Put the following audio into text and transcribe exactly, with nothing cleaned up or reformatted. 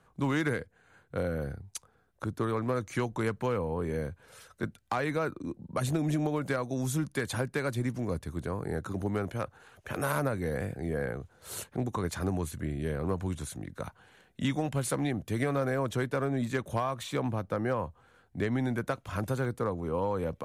너 왜 이래? 예. 그 또 얼마나 귀엽고 예뻐요. 예. 그 아이가 맛있는 음식 먹을 때 하고 웃을 때, 잘 때가 제일 이쁜 것 같아요. 그죠? 예. 그거 보면 편, 편안하게, 예. 행복하게 자는 모습이, 예. 얼마나 보기 좋습니까? 이공팔삼 님, 대견하네요. 저희 딸은 이제 과학시험 봤다며 내밌는데 딱 반 타자겠더라고요. 예.